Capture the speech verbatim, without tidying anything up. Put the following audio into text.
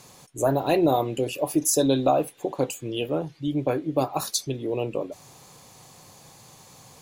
Seine Einnahmen durch offizielle Live-Pokerturniere liegen bei über acht Millionen Dollar.